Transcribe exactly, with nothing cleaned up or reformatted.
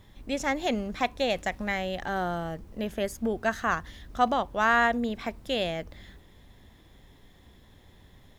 ดิฉันเห็นแพ็กเกจจากในเอ่อใน Facebook อะค่ะเขาบอกว่ามีแพ็กเกจ